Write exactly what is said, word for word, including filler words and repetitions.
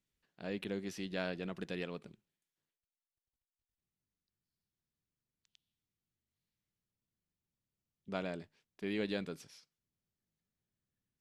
Ahí creo que sí, ya, ya no apretaría el botón. Dale, dale. Te digo yo entonces.